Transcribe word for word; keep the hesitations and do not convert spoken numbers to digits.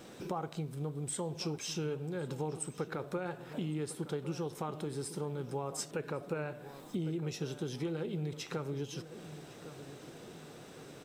Parking w Nowym Sączu przy dworcu P K P i jest tutaj duża otwartość ze strony władz P K P i myślę, że też wiele innych ciekawych rzeczy.